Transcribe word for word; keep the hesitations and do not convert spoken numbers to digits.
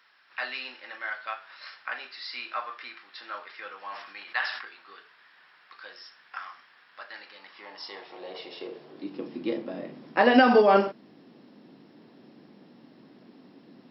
Aline in America, I need to see other people to know if you're the one for me. That's pretty good. Because, um, but then again, if you're in a serious relationship, you can forget about it. And the number one.